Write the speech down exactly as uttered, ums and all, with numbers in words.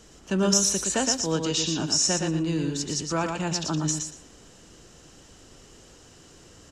The most successful edition of Seven News is broadcast on this